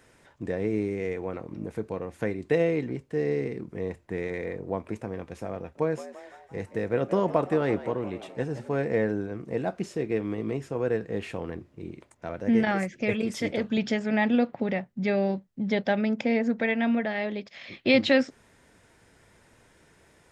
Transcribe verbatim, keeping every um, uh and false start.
De ahí, bueno, me fui por Fairy Tail, ¿viste? Este, One Piece también lo empecé a ver después. Este, pero todo partió ahí, por Bleach. Ese fue el, el ápice que me, me hizo ver el, el shounen. Y la verdad que No, es es que Bleach, eh, exquisito. Bleach es una locura. Yo, yo también quedé súper enamorada de Bleach. Y de hecho es